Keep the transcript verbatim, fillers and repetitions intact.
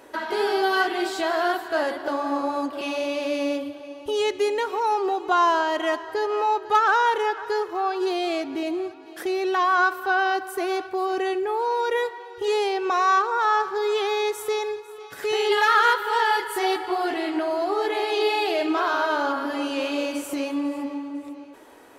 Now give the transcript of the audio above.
और शफ़क़तों के। ये दिन हो मुबारक मुबारक हो ये दिन, खिलाफत से पुरनूर ये माह ये सिन, खिलाफत से पुरनूर ये माह ये सिन।